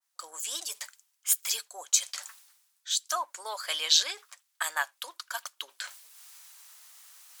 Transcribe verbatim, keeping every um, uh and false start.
увидит, стрекочет. Что плохо лежит, она тут как тут.